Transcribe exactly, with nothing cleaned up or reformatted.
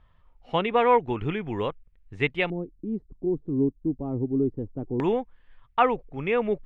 শনিবাৰৰ গধূলিবোৰত যেতিয়া মই ইষ্ট কোষ্ট ৰোডটো পাৰ হ'বলৈ চেষ্টা কৰোঁ আৰু কোনেও মোক